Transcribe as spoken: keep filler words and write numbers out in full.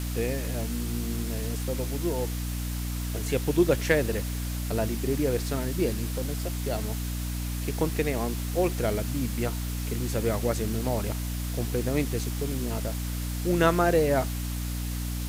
um, è stato potuto, si è potuto accedere alla libreria personale di Ellington, e sappiamo che conteneva, oltre alla Bibbia, che lui sapeva quasi a memoria, completamente sottolineata, una marea